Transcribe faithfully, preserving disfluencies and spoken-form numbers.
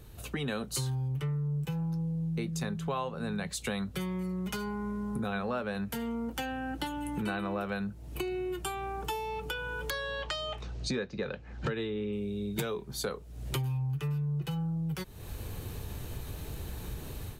three notes, eight, ten, twelve, and then the next string, nine, eleven, nine, eleven. Let's do that together. Ready, go. So.